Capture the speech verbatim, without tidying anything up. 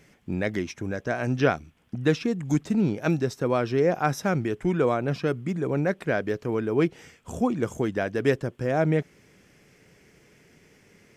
نەگەیشتونەتە ئەنجام. دەشێت گوتنی ئەم دەستەواژەیە ئاسان بێت و لەوانەشە بیر لەوە نەکرابێتەوە لەوەی خۆی لە خۆیدا دەبێتە پەیامێک